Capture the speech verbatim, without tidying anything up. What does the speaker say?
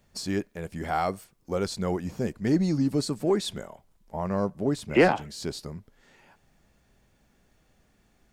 see it. And if you have, let us know what you think. Maybe leave us a voicemail on our voice messaging yeah. system.